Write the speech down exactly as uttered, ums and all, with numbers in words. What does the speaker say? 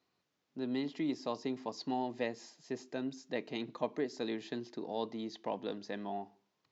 The ministry is sourcing for small V E S systems that can incorporate solutions to all these problems and more